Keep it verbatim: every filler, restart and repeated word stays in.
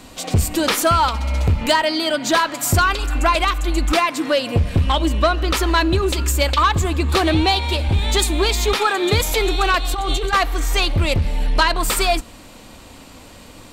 Stood tall, got a little job at Sonic right after you graduated. Always bumping to my music, said Audra, you're gonna make it. Just wish you would've listened when I told you life was sacred. Bible says